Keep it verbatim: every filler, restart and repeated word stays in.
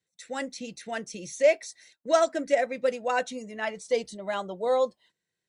twenty twenty-six. Welcome to everybody watching in the United States and around the world.